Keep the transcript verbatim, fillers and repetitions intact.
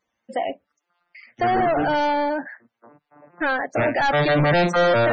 तो आ, हाँ तो आपके